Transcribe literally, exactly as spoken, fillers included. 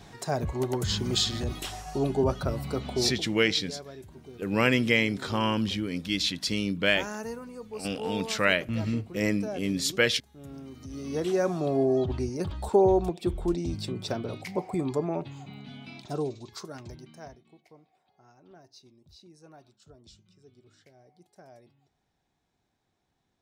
atari ku rwego rushimishije ubu ngo bakavuga ko situations the running game calms you and gets your team back on, on track mm-hmm. and in special yari yamubwiye ko mu by'ukuri ikintu cyambere kuba kwiyumvamo ari ugucuranga gitari kuko nta kintu cyiza nta gicurangisho cyiza girusha gitari